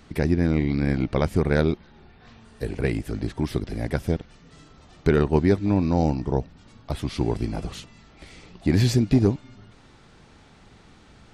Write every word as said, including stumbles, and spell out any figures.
que ayer en el, en el Palacio Real el rey hizo el discurso que tenía que hacer, pero el gobierno no honró a sus subordinados. Y en ese sentido,